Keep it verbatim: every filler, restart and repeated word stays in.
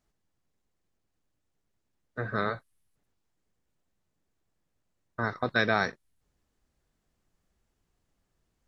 อ่าฮะอ่าเข้าใจได้